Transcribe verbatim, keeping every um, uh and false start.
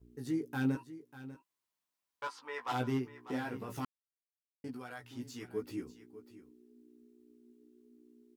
जी आनन्द रस्मेवादी प्यार वफा द्वारा खिचिएको थियो।